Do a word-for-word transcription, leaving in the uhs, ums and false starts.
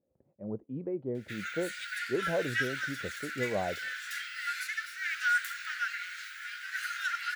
And with eBay Guaranteed Fit, your part is guaranteed to fit your ride.